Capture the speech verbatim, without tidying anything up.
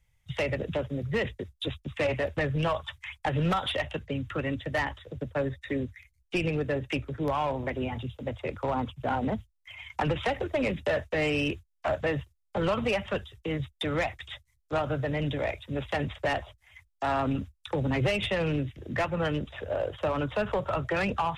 to say that it doesn't exist. It's just to say that there's not as much effort being put into that as opposed to dealing with those people who are already anti-Semitic or anti-Zionist. And the second thing is that they uh, there's a lot of the effort is direct rather than indirect, in the sense that um, organizations, government, uh, so on and so forth, are going after